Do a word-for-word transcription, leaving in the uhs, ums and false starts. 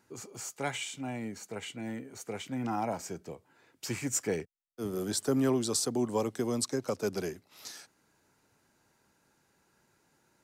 strašnej, strašnej, strašnej náraz je to. Psychický. Vy jste měl už za sebou dva roky vojenské katedry.